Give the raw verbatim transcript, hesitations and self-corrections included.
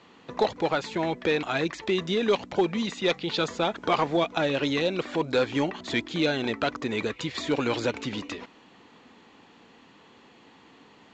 La corporation peine à expédier leurs produits ici à Kinshasa par voie aérienne, faute d'avion, ce qui a un impact négatif sur leurs activités.